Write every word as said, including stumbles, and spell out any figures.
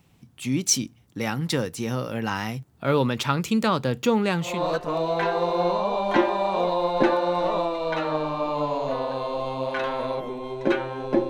举起，两者结合而来。而我们常听到的重量训练，